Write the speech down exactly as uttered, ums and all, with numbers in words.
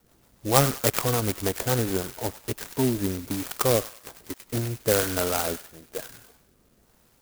One economic mechanism of exposing these costs is internalizing them.